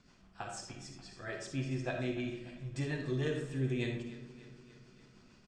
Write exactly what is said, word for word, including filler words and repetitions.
uh, species, right? Species that maybe didn't live through the